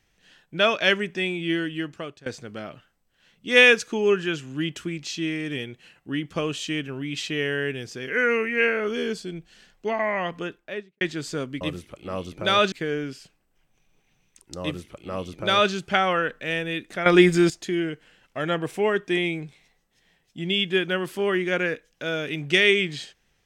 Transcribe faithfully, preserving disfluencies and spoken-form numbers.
Know everything you're you're protesting about. Yeah, it's cool to just retweet shit and repost shit and reshare it and say, oh yeah, this and blah. But educate yourself. Because knowledge is power. Knowledge, because knowledge, is, knowledge is power. Knowledge is power, and it kind of leads us to our number four thing. You need to number four. You gotta uh, engage